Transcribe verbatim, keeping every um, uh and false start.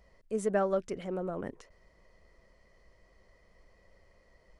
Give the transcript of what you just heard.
Isabel looked at him a moment.